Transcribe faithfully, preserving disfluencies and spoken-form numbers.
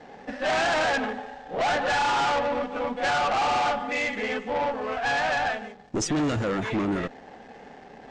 ودعوتك ربي بقرآن. بسم الله الرحمن الرحيم.